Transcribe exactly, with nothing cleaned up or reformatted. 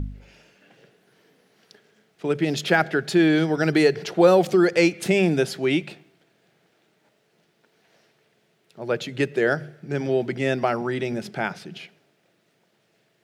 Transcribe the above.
Philippians chapter two, we're going to be at twelve through eighteen this week. I'll let you get there, then we'll begin by reading this passage.